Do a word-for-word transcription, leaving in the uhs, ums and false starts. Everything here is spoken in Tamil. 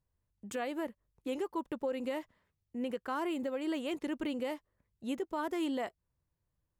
டிரைவர், எங்க கூப்ட்டு போறீங்க? நீங்க காரை இந்த வழியில ஏன் திருப்புறீங்க? இது பாதை இல்ல.